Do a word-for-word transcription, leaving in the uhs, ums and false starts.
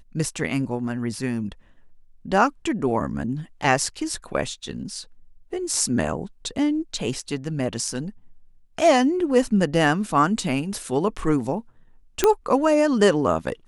Mister Engelman resumed. Doctor Dorman asked his questions, then smelt and tasted the medicine, and, with Madame Fontaine's full approval, took away a little of it